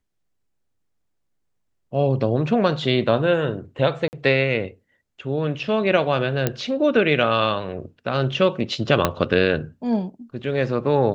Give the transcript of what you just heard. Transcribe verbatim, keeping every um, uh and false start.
어, 나 엄청 많지. 나는 대학생 때 좋은 추억이라고 하면은 친구들이랑 쌓은 추억이 진짜 많거든. 응. 그 중에서도